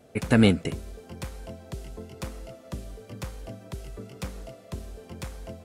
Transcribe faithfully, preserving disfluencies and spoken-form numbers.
directamente